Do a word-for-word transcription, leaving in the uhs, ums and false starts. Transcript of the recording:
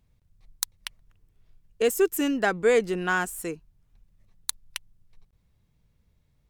Asutene da bridge no ase.